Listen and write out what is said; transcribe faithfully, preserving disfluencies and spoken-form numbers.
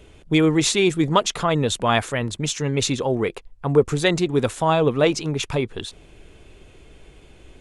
We were received with much kindness by our friends Mister and Missus Ulrich, and were presented with a file of late English papers.